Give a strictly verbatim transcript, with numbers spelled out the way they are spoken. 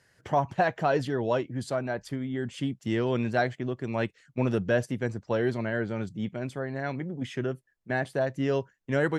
prop back Kaiser White, who signed that two-year cheap deal and is actually looking like one of the best defensive players on Arizona's defense right now. Maybe we should have matched that deal. You know, everybody